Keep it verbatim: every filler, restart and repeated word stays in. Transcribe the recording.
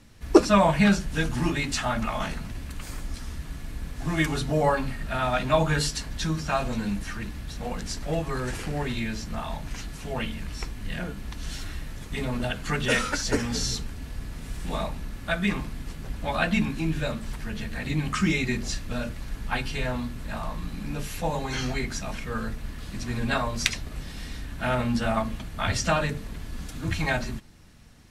So here's the Groovy timeline. Groovy was born uh, in August two thousand three, so it's over four years now. Four years, yeah. Been on that project since, well, I've been, well, I didn't invent the project, I didn't create it, but I came um, in the following weeks after it's been announced, and um, I started looking at it